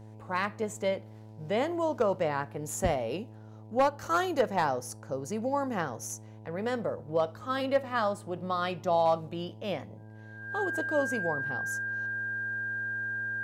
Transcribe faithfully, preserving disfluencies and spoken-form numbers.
practiced it, then we'll go back and say, what kind of house? Cozy, warm house. And remember, what kind of house would my dog be in? Oh, it's a cozy, warm house.